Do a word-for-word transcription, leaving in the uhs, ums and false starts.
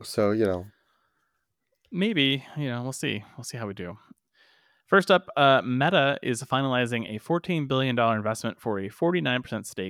So, you know. Maybe, you know, we'll see. We'll see how we do. First up, uh, Meta is finalizing a fourteen billion dollars investment for a forty-nine percent stake